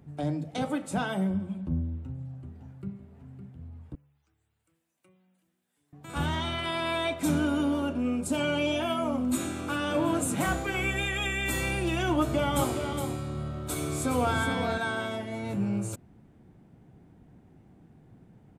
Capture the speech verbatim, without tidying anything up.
And every time I couldn't tell you I was happy you were gone, so I